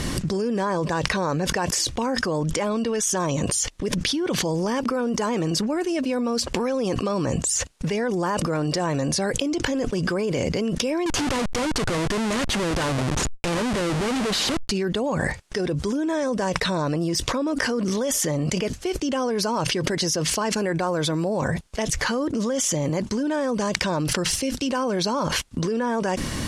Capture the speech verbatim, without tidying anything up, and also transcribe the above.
Blue Nile dot com have got sparkle down to a science with beautiful lab-grown diamonds worthy of your most brilliant moments. Their lab-grown diamonds are independently graded and guaranteed identical to natural diamonds, and they're ready to ship to your door. Go to Blue Nile dot com and use promo code LISTEN to get fifty dollars off your purchase of five hundred dollars or more. That's code LISTEN at Blue Nile dot com for fifty dollars off. Blue Nile dot com.